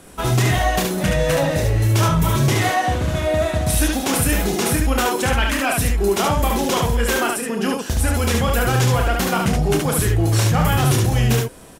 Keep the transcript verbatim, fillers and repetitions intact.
Siku usiku, usiku na uchana kila siku. Naomba Mungu akuongezee masiku njoo. Siku ni moja najua watakula kuku usiku. Kama na asubuhi